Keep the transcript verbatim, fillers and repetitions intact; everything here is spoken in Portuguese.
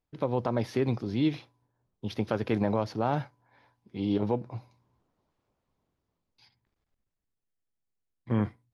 Pra voltar mais cedo, inclusive. A gente tem que fazer aquele negócio lá. E eu vou. Hum.